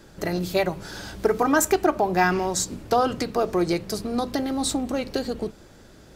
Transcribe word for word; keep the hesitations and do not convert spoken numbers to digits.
Tren ligero, pero por más que propongamos todo el tipo de proyectos, no tenemos un proyecto ejecutivo.